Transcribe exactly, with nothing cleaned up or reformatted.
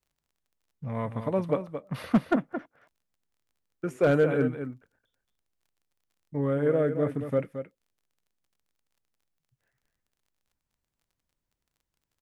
اه اه فخلاص فخلاص بقى. بقى. لسه لسه هننقل. هننقل. وايه وايه رايك بقى في رايك بقى في الفرق؟ الفرق؟